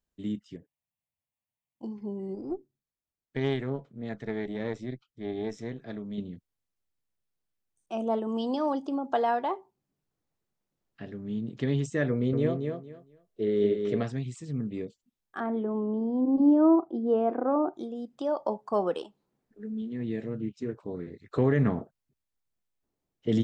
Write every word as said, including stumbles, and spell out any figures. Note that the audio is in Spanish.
litio, Ujú. pero me atrevería a decir que es el aluminio. El aluminio, última palabra. Aluminio. ¿Qué me dijiste de aluminio? Eh, ¿qué más me dijiste? Se me olvidó. Aluminio, hierro, litio o cobre. Aluminio, hierro, litio, cobre. El cobre no. El